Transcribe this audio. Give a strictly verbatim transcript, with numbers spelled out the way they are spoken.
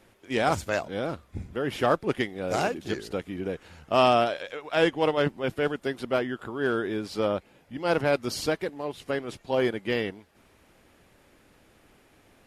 Yeah, yeah, very sharp-looking uh, Chip Stuckey today. Uh, I think one of my, my favorite things about your career is uh, you might have had the second most famous play in a game